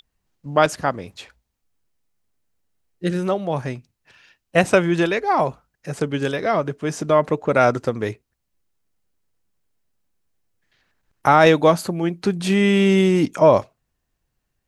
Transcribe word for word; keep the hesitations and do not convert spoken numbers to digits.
basicamente. Eles não morrem. Essa build é legal. Essa build é legal. Depois você dá uma procurada também. Ah, eu gosto muito de. Ó.